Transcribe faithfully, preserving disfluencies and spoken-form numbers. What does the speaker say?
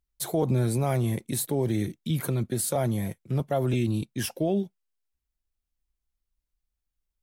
исходное знание истории иконописания направлений и школ,